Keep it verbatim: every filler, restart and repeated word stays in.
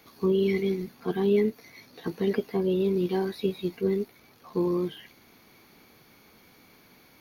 ohiaren garaian txapelketa gehien irabazi zituen jokoz.